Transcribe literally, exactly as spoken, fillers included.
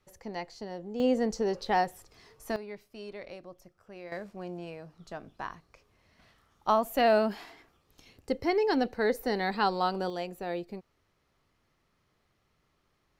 This connection of knees into the chest so your feet are able to clear when you jump back. Also, depending on the person or how long the legs are, you can